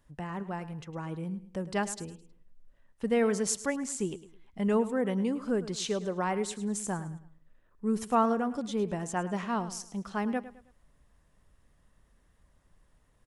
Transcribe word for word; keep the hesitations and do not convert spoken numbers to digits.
bad wagon to ride in, though dusty, for there was a spring seat, and over it a new hood to shield the riders from the sun. Ruth followed Uncle Jabez out of the house and climbed up